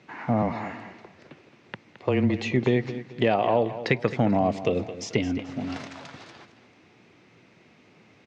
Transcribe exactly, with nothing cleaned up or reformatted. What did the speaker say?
Oh. Probably gonna be too big. Yeah, I'll take the phone off the stand.